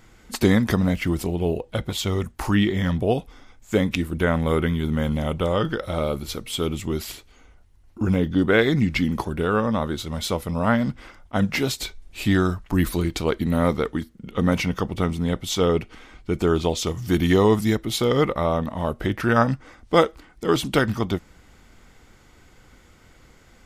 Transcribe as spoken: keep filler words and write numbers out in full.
It's Dan coming at you with a little episode preamble. Thank you for downloading You're the Man Now, Dog. Uh, this episode is with Rene Goubet and Eugene Cordero, and obviously myself and Ryan. I'm just here briefly to let you know that we I mentioned a couple times in the episode that there is also video of the episode on our Patreon, but there was some technical difficulties.